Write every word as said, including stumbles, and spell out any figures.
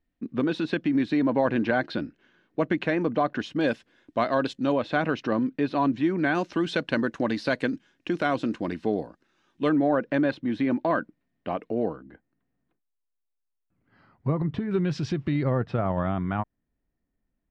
The Mississippi Museum of Art in Jackson. What Became of Doctor Smith by artist Noah Satterstrom is on view now through September twenty-second, two thousand twenty-four. Learn more at m s museum art dot org. Welcome to the Mississippi Arts Hour. I'm Malcolm.